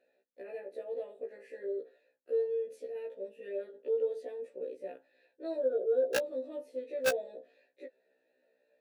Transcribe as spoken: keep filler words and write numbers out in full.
打打交道，或者是跟其他同学多多相处一下。那我我我很好奇，这种这